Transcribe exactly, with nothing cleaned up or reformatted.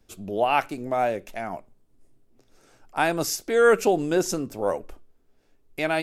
blocking my account. I am a spiritual misanthrope, and I